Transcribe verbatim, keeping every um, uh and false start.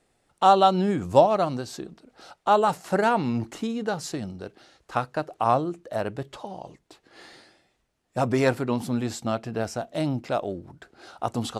alla nuvarande synder, alla framtida synder. Tack att allt är betalt. Jag ber för de som lyssnar till dessa enkla ord att de ska